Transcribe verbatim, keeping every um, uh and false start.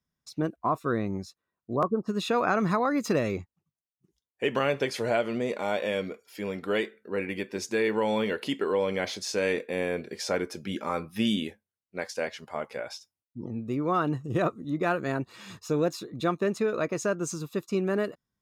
Investment Offerings. Welcome to the show, Adam. How are you today? Hey, Brian. Thanks for having me. I am feeling great, ready to get this day rolling, or keep it rolling, I should say, and excited to be on the Next Action podcast. The one. Yep, you got it, man. So let's jump into it. Like I said, this is a fifteen minute